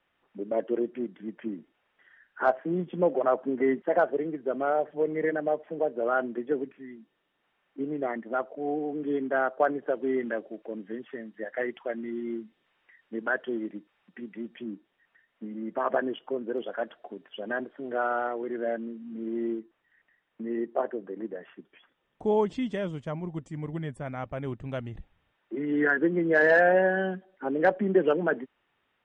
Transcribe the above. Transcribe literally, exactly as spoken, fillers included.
mubato reP D P. Asi chinogona kunge chakavhiringidza mafonere namapfungwa dzavanhu ndechekuti inini handina kunge ndakwanisa kuenda kuconventions yakaitwa nebato iri P D P. Pava nezvikonzero zvakati kuti zvandandisingawirirani nepart of the leadership. Ko chii chaizvo chamuri kuti muri kunetsana apa neutungamiri? Handinge nyaya handingapinde zvangu